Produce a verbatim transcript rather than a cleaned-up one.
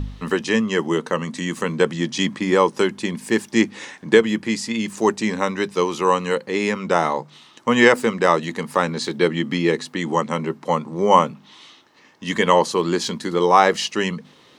Virginia. We're coming to you from W G P L thirteen fifty and W P C E fourteen hundred. Those are on your A M dial. On your F M dial, you can find us at W B X B one hundred point one. You can also listen to the live stream